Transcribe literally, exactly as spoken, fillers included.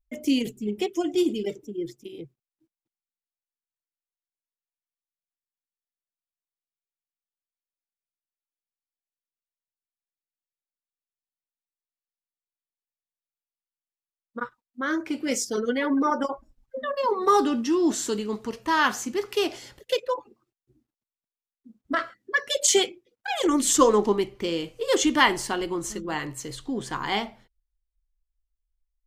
Divertirti, che vuol dire divertirti? Ma, ma anche questo non è un modo, non è un modo giusto di comportarsi, perché, perché tu, ma, ma che c'è? Ma io non sono come te, io ci penso alle conseguenze, scusa, eh.